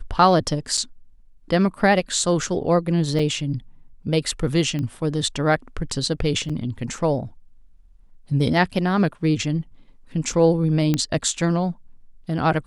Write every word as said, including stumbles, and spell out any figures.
Politics. Democratic social organization makes provision for this direct participation in control. In the economic region, control remains external and autocratic.